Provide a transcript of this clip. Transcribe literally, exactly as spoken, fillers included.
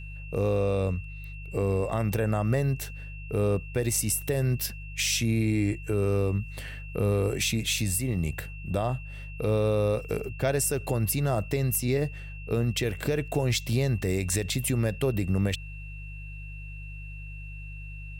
uh, uh, antrenament uh, persistent și, uh, uh, și, și zilnic, da? Uh, care să conțină, atenție, încercări conștiente, exercițiu metodic numește